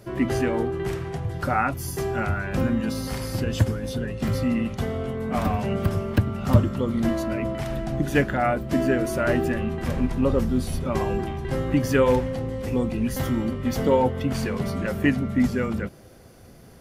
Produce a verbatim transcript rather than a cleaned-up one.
pixel cards. Uh, let me just search for it so that you can see um, how the plugin looks like. Pixel cards, pixel sites, and a lot of those um, pixel plugins to install pixels. There are Facebook pixels. There